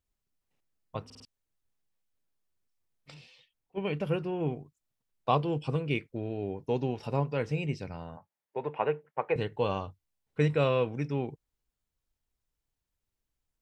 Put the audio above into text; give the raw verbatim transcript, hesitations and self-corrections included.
맞지. 그러면 일단 그래도 나도 받은 게 있고 너도 다다음 달 생일이잖아. 너도 받을 받게 될 거야. 그러니까 우리도